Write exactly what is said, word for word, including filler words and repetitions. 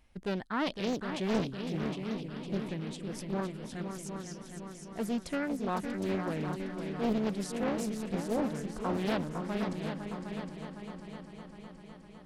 But then I ain't Jamie, he finished with scornful emphasis, as he turned loftily away, leaving a distressed, bewildered Pollyanna behind him.